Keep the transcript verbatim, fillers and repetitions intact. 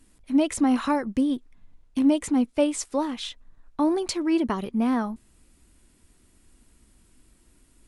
It makes my heart beat. It makes my face flush, only to read about it now.